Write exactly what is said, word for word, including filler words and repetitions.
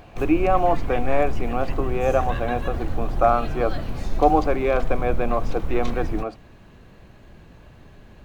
Podríamos tener si no estuviéramos en estas circunstancias? ¿Cómo sería este mes de septiembre si no estuviéramos?